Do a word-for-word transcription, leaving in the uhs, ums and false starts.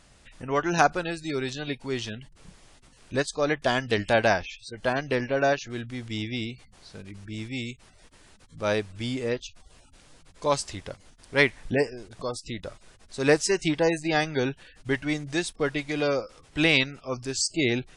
And what will happen is the original equation, let's call it tan delta dash. So tan delta dash will be B V, sorry, B V by B H cos theta, right? Le cos theta. So let's say theta is the angle between this particular plane of this scale